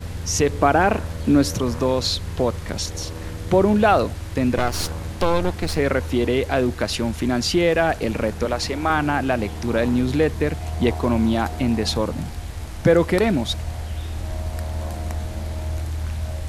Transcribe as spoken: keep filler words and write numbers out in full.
separar nuestros dos podcasts. Por un lado, tendrás todo lo que se refiere a educación financiera, el reto de la semana, la lectura del newsletter y economía en desorden. Pero queremos